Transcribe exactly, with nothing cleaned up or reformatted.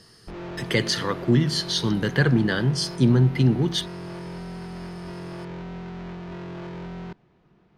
Aquests reculls són determinants i mantinguts